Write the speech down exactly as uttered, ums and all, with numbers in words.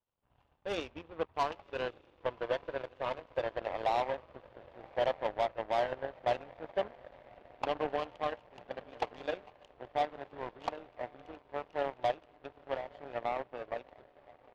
Hey, these are the parts that are from Directed Electronics that are going to allow us to, to, to set up a, a wireless lighting system. Number one part is going to be the relay. We're probably going to do a relay, a relay per pair of lights. This is what actually allows the lights